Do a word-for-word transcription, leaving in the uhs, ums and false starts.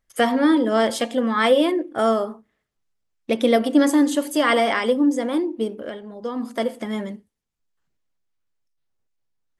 فاهمة اللي هو شكل معين اه. لكن لو جيتي مثلا شفتي على عليهم زمان بيبقى الموضوع مختلف تماما.